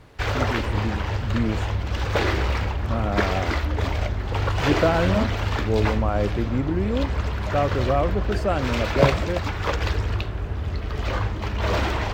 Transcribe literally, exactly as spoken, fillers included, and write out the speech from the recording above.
більш детально, бо ви маєте Біблію, ставте завжди писання на пляшці